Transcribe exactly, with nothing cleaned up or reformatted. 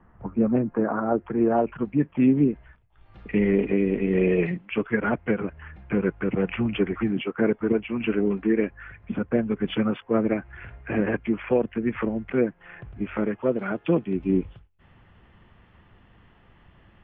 ovviamente ha altri, altri obiettivi e, e, e giocherà per, per, per raggiungerli, quindi giocare per raggiungere vuol dire, sapendo che c'è una squadra eh, più forte di fronte, di fare quadrato, di, di